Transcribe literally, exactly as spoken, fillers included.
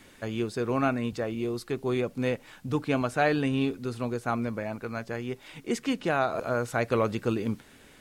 चाहिए, उसे रोना नहीं चाहिए, उसके कोई अपने दुख या मसाइल नहीं दूसरों के सामने बयान करना चाहिए। इसकी क्या साइकोलॉजिकल